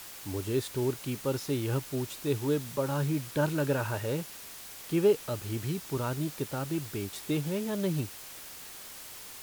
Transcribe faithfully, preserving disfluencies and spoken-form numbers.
मुझे store keeper से यह पूछते हुए बड़ा ही डर लग रहा है कि वे अभी भी पुरानी किताबें बेचते हैं या नहीं।